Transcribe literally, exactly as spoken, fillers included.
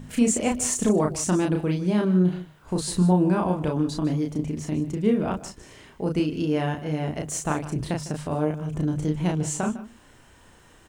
Det finns ett stråk som ändå går igen hos många av dem som jag hittills har intervjuat. Och det är ett starkt intresse för alternativ hälsa.